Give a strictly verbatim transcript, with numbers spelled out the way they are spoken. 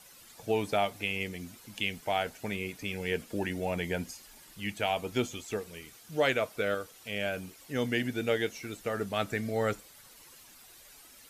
closeout game in Game five, twenty eighteen, when he had forty-one against Utah, but this was certainly right up there. And, you know, maybe the Nuggets should have started Monte Morris.